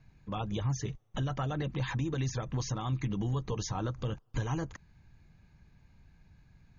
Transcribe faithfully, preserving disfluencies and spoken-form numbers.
बाद यहाँ से अल्लाह ताला ने अपने हबीब अलैहिस्सलातु वस्सलाम की नबुव्वत और रिसालत पर दलालत